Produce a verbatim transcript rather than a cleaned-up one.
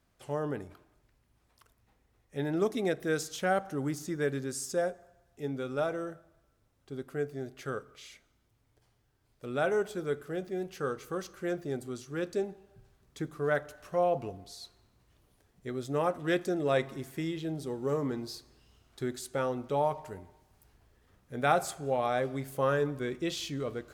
harmony. And in looking at this chapter, we see that it is set in the letter to the Corinthian church. The letter to the Corinthian church, First Corinthians, was written to correct problems. It was not written like Ephesians or Romans to expound doctrine. And that's why we find the issue of the